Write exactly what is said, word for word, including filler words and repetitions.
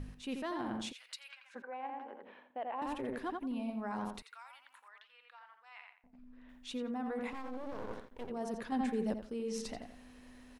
She found she had taken for granted that after accompanying Ralph to Gardencourt he had gone away. She remembered how little it was a country that pleased him.